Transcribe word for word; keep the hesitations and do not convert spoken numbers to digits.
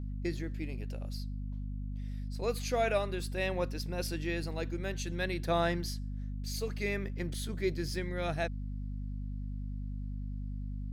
is repeating it to us. So let's try to understand what this message is. And like we mentioned many times, Psukim in Psukei de Zimra have